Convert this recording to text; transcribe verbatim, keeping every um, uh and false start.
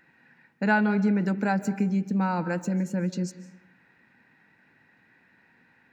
Ráno ideme do práce, keď je tma a vraciame sa večer.